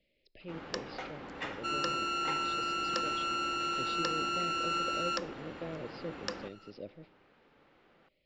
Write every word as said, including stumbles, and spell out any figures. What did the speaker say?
It's painfully distracted with an anxious expression as she went back over the ugly and embarrassed circumstances of her